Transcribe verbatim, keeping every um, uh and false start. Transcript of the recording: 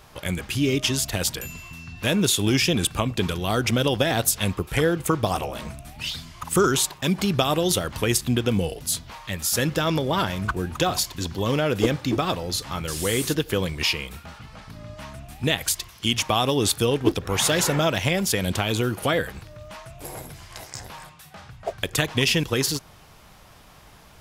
and the pH is tested. Then the solution is pumped into large metal vats and prepared for bottling. First, empty bottles are placed into the molds and sent down the line where dust is blown out of the empty bottles on their way to the filling machine. Next, each bottle is filled with the precise amount of hand sanitizer required. A technician places